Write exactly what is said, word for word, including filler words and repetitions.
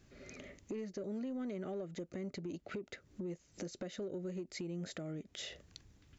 It is the only one in all of Japan to be equipped with the special overhead seating storage.